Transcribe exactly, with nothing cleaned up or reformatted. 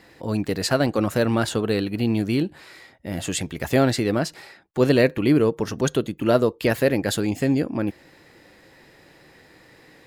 o interesada en conocer más sobre el Green New Deal, eh, sus implicaciones y demás, puede leer tu libro, por supuesto, titulado ¿Qué hacer en caso de incendio? Mani-